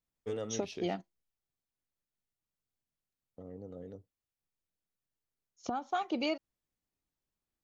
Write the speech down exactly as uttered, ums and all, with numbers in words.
Önemli bir Çok şey. iyi. Aynen aynen. Sen sanki bir